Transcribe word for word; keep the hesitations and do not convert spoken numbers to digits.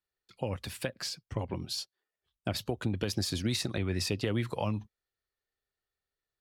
or to fix problems. I've spoken to businesses recently where they said, yeah, we've got on